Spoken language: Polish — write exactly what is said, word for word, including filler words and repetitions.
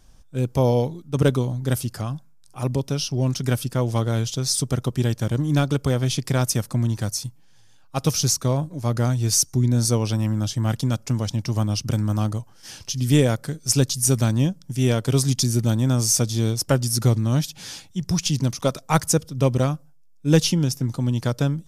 po dobrego grafika, albo też łączy grafika, uwaga, jeszcze z super copywriterem i nagle pojawia się kreacja w komunikacji. A to wszystko, uwaga, jest spójne z założeniami naszej marki, nad czym właśnie czuwa nasz brand Manago. Czyli wie, jak zlecić zadanie, wie, jak rozliczyć zadanie, na zasadzie sprawdzić zgodność i puścić na przykład akcept, dobra, lecimy z tym komunikatem